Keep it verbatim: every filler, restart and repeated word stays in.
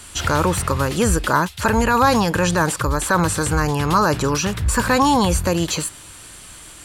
русского языка, формирование гражданского самосознания молодежи, сохранение исторического